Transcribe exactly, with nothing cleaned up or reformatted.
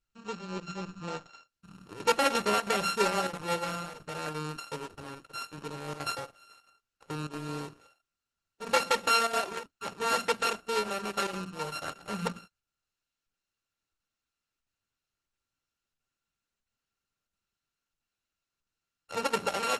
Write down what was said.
Che poi dico, vabbè, sì, ora lo vedo, però all'inizio dico, non è possibile, non era te. Quindi, non aspettarti una meta religiosa. E quindi,